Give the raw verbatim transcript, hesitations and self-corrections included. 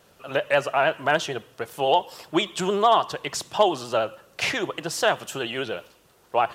as I mentioned before, we do not expose the cube itself to the user, right?